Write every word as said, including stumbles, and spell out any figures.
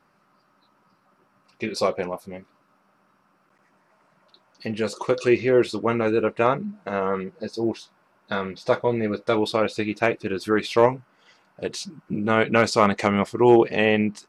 Get the side panel off for me. And just quickly, here is the window that I've done. Um, it's all um, stuck on there with double-sided sticky tape that is very strong. It's no no sign of coming off at all, and